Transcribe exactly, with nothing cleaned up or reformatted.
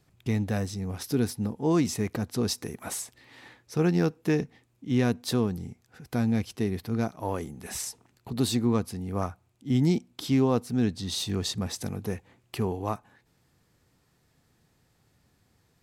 現代人はストレスの多い生活をしています。それによって胃や腸に負担がきている人が多いんです。今年ごがつには胃に気を集める実習をしましたので、今日は